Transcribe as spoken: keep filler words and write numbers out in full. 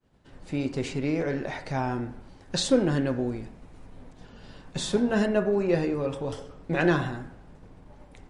في تشريع الأحكام. السنة النبوية. السنة النبوية أيها الأخوة معناها